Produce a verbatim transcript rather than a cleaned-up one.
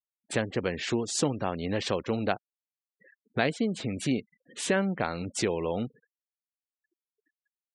将这本书送到您的手中的。来信请寄香港九龙